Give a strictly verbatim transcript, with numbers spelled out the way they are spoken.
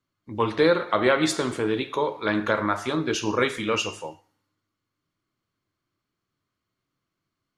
Voltaire había visto en Federico la encarnación de su rey filósofo.